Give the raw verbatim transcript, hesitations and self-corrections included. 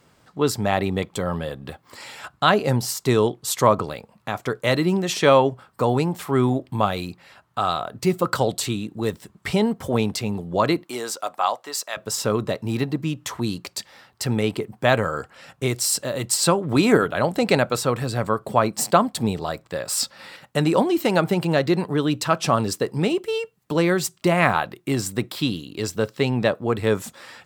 was Maddie McDermott. I am still struggling after editing the show, going through my uh, difficulty with pinpointing what it is about this episode that needed to be tweaked to make it better. It's uh, it's so weird. I don't think an episode has ever quite stumped me like this. And the only thing I'm thinking I didn't really touch on is that maybe Blair's dad is the key, is the thing that would have